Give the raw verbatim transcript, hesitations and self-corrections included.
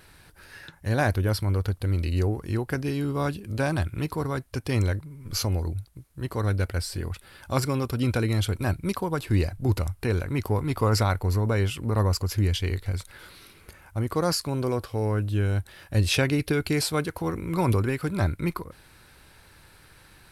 Lehet, hogy azt mondod, hogy te mindig jó, jókedélyű vagy, de nem. Mikor vagy te tényleg szomorú? Mikor vagy depressziós? Azt gondolod, hogy intelligens vagy? Nem. Mikor vagy hülye? Buta? Tényleg? Mikor, mikor zárkozol be és ragaszkodsz hülyeségekhez? Amikor azt gondolod, hogy egy segítőkész vagy, akkor gondold végig, hogy nem. Mikor...